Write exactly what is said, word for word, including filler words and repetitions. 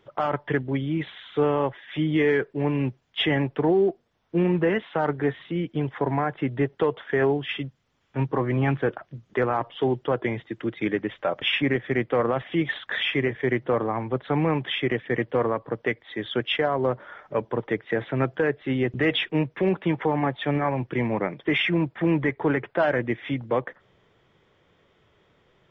ar trebui să fie un centru unde s-ar găsi informații de tot felul și în proveniență de la absolut toate instituțiile de stat. Și referitor la fisc, și referitor la învățământ, și referitor la protecție socială, protecția sănătății. Deci un punct informațional în primul rând. Este și un punct de colectare de feedback.